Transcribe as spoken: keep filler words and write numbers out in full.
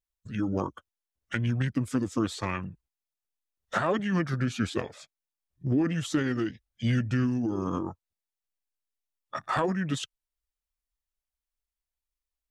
your work and you meet them for the first time, how do you introduce yourself? What do you say that you do, or how would you describe